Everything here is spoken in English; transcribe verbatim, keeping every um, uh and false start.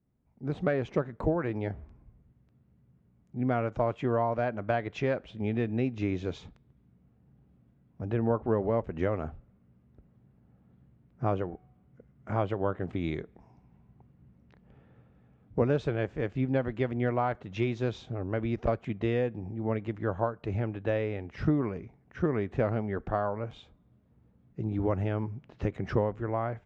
This may have struck a chord in you. You might have thought you were all that in a bag of chips and you didn't need Jesus. It didn't work real well for Jonah. How's it, how's it working for you? Well, listen, if, if you've never given your life to Jesus, or maybe you thought you did, and you want to give your heart to him today and truly, truly tell him you're powerless and you want him to take control of your life,